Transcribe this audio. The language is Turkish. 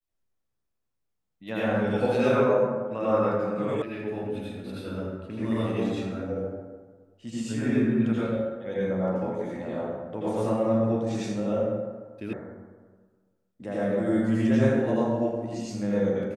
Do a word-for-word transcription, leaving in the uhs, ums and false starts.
Yani Yani popüler olanlarla hakkında böyle pop müzik mesela. Kim var onun içinde? Hiç Benim duyunca söylerim ben pop müzik ya. doksanlar pop dışında yani böyle güncel olan pop hiç dinlemedim.